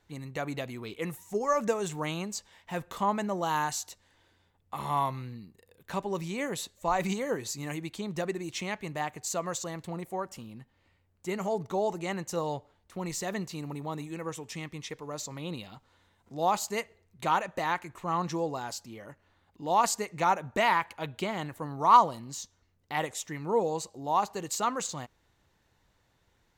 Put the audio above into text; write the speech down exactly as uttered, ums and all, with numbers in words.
in W W E. And four of those reigns have come in the last um, couple of years, five years. You know, he became W W E champion back at SummerSlam twenty fourteen. Didn't hold gold again until twenty seventeen when he won the Universal Championship at WrestleMania. Lost it, got it back at Crown Jewel last year. Lost it, got it back again from Rollins at Extreme Rules. Lost it at SummerSlam.